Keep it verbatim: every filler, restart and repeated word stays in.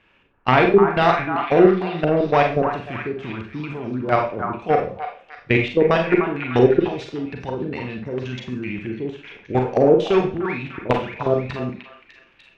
I would not only know my health official to receive a reroute or recall. Based on my memory, multiple State Department and intelligence community officials were also briefed on the content